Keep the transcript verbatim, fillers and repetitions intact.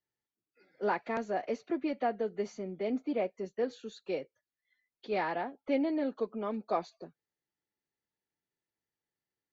La casa és propietat dels descendents directes dels Susquet, que ara tenen el cognom Costa.